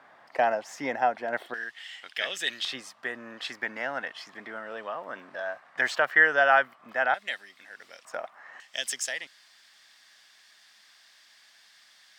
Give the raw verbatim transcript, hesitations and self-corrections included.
kind of seeing how Jennifer okay. goes, and she's been she's been nailing it. She's been doing really well, and uh, there's stuff here that I've that I've never even heard about. So that's exciting.